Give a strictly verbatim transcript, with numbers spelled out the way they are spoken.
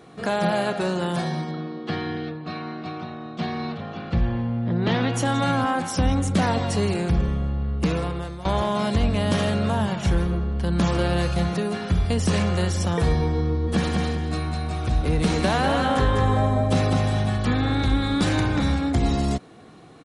I belong. And every time my heart swings back to you, you are my morning and my truth. And all that I can do is sing this song. It is that